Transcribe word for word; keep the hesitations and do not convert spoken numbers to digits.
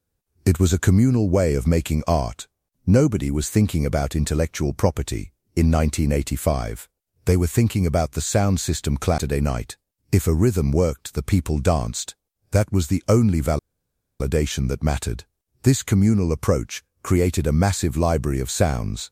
It was a communal way of making art. Nobody was thinking about intellectual property in nineteen eighty-five. They were thinking about the sound system. Saturday night. If a rhythm worked, the people danced. That was the only validation that mattered. This communal approach created a massive library of sounds.